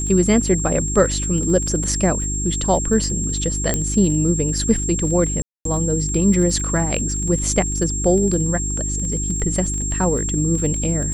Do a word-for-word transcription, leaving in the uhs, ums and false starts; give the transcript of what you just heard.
He was answered by a burst from the lips of the scout, whose tall person was just then seen moving swiftly toward him along those dangerous crags with steps as bold and reckless as if he possessed the power to move in air.